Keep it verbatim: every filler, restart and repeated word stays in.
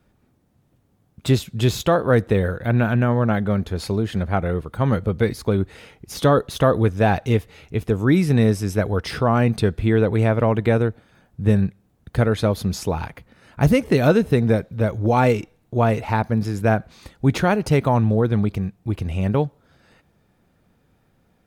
Just just start right there. And I know we're not going to a solution of how to overcome it, but basically start start with that. If if the reason is is that we're trying to appear that we have it all together, then cut ourselves some slack. I think the other thing that that why why it happens is that we try to take on more than we can we can handle.